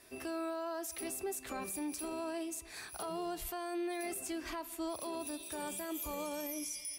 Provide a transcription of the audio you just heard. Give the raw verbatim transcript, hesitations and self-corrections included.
Garage, Christmas crafts and toys. Oh, what fun there is to have for all the girls and boys.